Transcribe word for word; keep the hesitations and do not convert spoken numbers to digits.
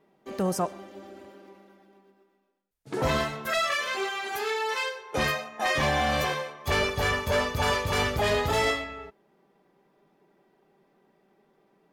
どうぞ。